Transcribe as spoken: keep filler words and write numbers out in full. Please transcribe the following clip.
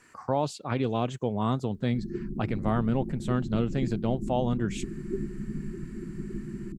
cross ideological lines on things like environmental concerns and other things that don't fall under